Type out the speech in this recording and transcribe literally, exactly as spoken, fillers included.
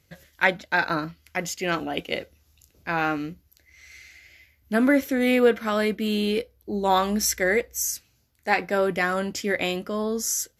I, uh-uh. I just do not like it. Um, number three would probably be long skirts that go down to your ankles